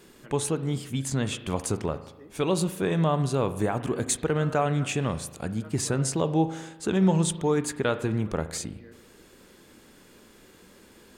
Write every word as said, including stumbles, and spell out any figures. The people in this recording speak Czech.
Posledních víc než dvacet let. Filozofii mám za v jádru experimentální činnost a díky SenseLabu se mi mohl spojit s kreativní praxí.